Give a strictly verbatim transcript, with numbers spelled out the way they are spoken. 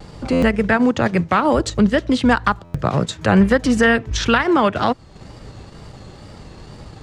der Gebärmutter gebaut und wird nicht mehr abgebaut. Dann wird diese Schleimhaut auf